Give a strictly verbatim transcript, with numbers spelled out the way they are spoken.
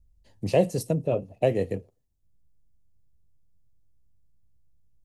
مش عايز تستمتع بحاجه كده.